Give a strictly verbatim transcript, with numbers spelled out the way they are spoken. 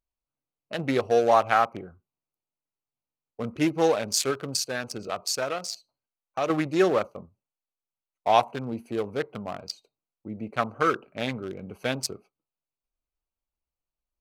and be a whole lot happier. When people and circumstances upset us, how do we deal with them? Often we feel victimized. We become hurt, angry, and defensive.